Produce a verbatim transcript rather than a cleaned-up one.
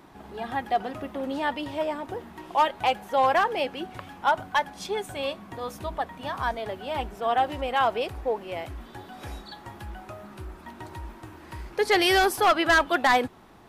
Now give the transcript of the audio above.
यहाँ double petunia भी है यहाँ पर, और एक्सोरा में भी अब अच्छे से दोस्तों पत्तियां आने लगी हैं। एक्सोरा भी मेरा अवेक हो गया है। तो चलिए दोस्तों, अभी मैं आपको डाइन